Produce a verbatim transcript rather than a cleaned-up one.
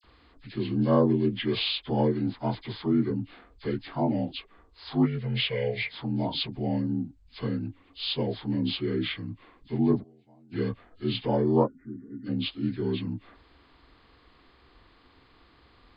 Because in their religious striving after freedom, they cannot free themselves from that sublime thing, self-renunciation. The liberal anger is directed against egoism.